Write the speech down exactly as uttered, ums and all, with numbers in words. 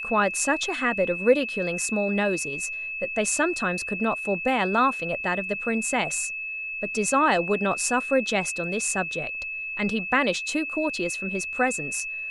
acquired such a habit of ridiculing small noses that they sometimes could not forbear laughing at that of the princess. But Desire would not suffer a jest on this subject, and he banished two courtiers from his presence,